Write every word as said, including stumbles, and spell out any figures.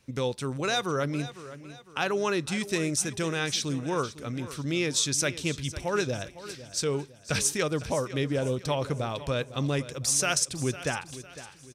built or whatever. I mean, I don't want to do things that don't actually work. I mean, for me, it's just I can't be part of that. So that's the other part maybe I don't talk about, but I'm like obsessed with that.